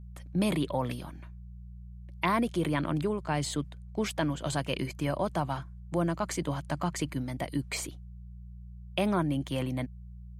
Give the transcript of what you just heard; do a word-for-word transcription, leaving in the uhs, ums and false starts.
Meriolion. Äänikirjan on julkaissut kustannusosakeyhtiö Otava vuonna kaksituhattakaksikymmentäyksi. Englanninkielinen